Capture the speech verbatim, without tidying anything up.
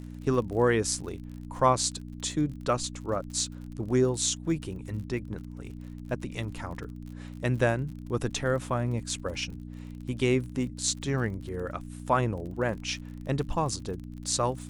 He laboriously crossed two dust ruts, the wheels squeaking indignantly at the encounter, and then, with a terrifying expression, he gave the steering gear a final wrench and deposited self